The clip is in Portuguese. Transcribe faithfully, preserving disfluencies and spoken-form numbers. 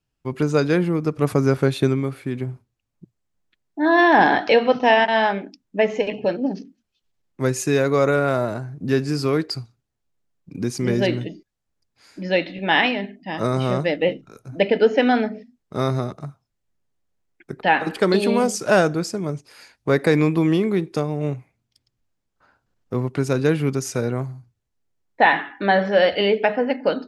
Vou precisar de ajuda pra fazer a festinha do meu filho. Ah, eu vou estar. Vai ser quando? Vai ser agora dia dezoito desse mês, Dezoito, né? dezoito de maio? Tá, deixa eu Aham, ver. vai- Daqui a duas semanas. aham. Tá. Praticamente umas, E. é, duas semanas. Vai cair no domingo, então eu vou precisar de ajuda, sério. Tá, mas eh, ele vai fazer quando?